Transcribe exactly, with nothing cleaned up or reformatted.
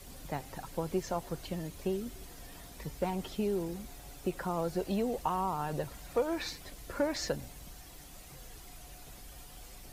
that for this opportunity to thank you, because you are the first person